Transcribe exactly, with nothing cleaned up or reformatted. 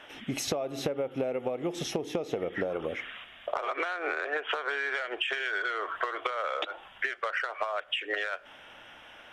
iqtisadi səbəbləri var, yoxsa sosial səbəbləri var? Mən hesab edirəm ki, burada birbaşa hakimiyyət